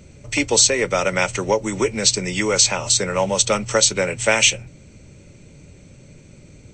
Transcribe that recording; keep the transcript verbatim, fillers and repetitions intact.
people say about him after what we witnessed in the U S House in an almost unprecedented fashion.